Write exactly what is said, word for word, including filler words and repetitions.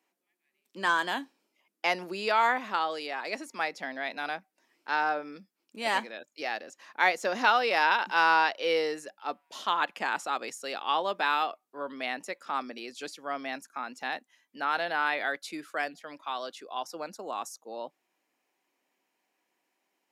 Nana. And we are Hell Yeah. I guess it's my turn, right, Nana? Um, yeah. I think it is. Yeah, it is. All right. So Hell Yeah uh, is a podcast, obviously, all about romantic comedies, just romance content. Nana and I are two friends from college who also went to law school.